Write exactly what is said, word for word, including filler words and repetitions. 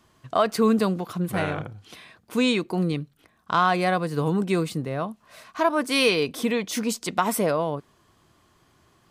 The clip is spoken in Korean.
어, 좋은 정보 감사해요. 네. 구이육공님. 아, 이 할아버지 너무 귀여우신데요. 할아버지 길을 죽이시지 마세요.